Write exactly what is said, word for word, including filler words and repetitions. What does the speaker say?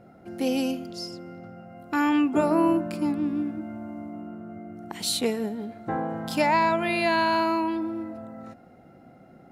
Peace, I'm broken. I should carry on.